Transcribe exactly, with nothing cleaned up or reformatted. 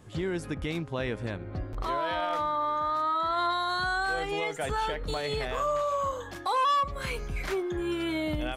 Here is the gameplay of him. Here I am. Look, look, I so checked cute. my hand. Oh my goodness.